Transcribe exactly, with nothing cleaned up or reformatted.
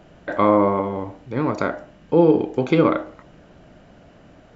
orh then was like oh okay what